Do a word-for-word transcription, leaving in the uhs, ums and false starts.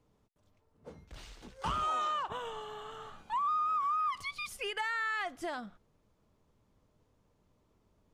Oh! Oh! Did you see that?